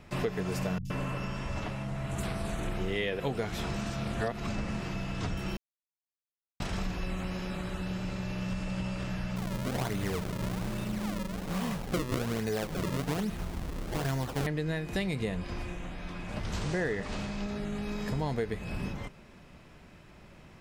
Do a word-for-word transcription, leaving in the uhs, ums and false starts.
quicker this time. Yeah. Oh gosh. Girl. Out of here. Into that one. Oh, I almost rammed in that thing again. Barrier. Come on, baby.